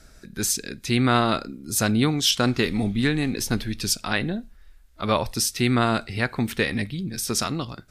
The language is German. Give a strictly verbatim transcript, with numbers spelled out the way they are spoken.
Das Thema Sanierungsstand der Immobilien ist natürlich das eine, aber auch das Thema Herkunft der Energien ist das andere.